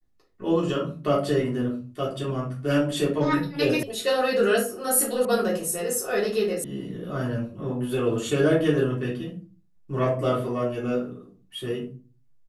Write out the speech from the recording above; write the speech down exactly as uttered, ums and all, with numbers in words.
Olur canım. Datça'ya gidelim. Datça mantıklı. Hem şey Tamam, yapabiliriz de. memleketmişken orayı dururuz. Nasip olur banı da keseriz. Öyle geliriz. e, aynen o güzel olur. Şeyler gelir mi peki? Muratlar falan ya da şey.